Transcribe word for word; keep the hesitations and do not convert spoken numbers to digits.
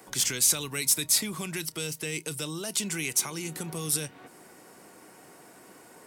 The orchestra celebrates the two hundredth birthday of the legendary Italian composer